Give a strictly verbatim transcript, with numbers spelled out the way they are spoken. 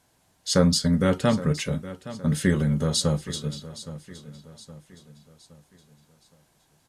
sensing their temperature and feeling their surfaces.